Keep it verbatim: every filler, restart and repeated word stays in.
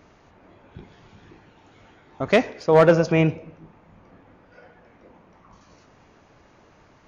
Okay, so what does this mean?